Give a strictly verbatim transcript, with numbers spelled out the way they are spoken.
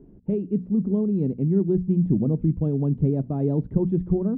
Hey, it's Luke Lonian, and you're listening to one oh three point one K F I L's Coach's Corner